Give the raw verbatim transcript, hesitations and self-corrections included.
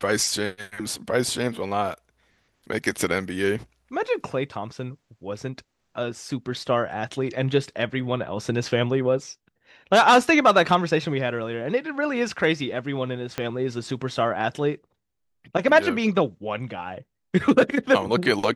Bryce James. Bryce James will not make it to the N B A. Imagine Klay Thompson wasn't a superstar athlete and just everyone else in his family was. Like, I was thinking about that conversation we had earlier, and it really is crazy. Everyone in his family is a superstar athlete. Like, imagine yeah. being the one guy. like the... oh, look at look